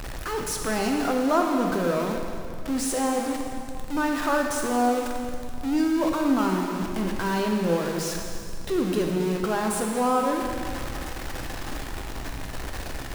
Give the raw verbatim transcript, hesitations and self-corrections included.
Out sprang a lovely girl who said, "My heart's love, you are mine and I am yours. Do give me a glass of water."